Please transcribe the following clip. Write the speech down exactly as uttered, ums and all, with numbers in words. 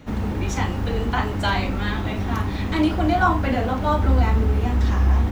ดิฉันตื่นตันใจมากเลยค่ะอันนี้คุณได้ลองไปเดินรอบๆโรงแรมดูหรือยังคะ